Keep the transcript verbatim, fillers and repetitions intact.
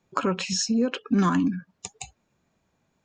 Demokratisiert? Nein.